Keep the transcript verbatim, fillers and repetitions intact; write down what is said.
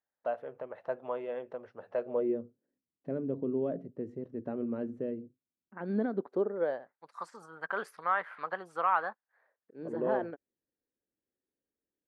تعرف إمتى محتاج مَيّة، إمتى مش محتاج مَيّة، الكلام ده كله، وقت التسهير تتعامل معاه إزاي. عندنا دكتور متخصص الذكاء الاصطناعي في مجال الزراعة ده، الله! زهّقنا.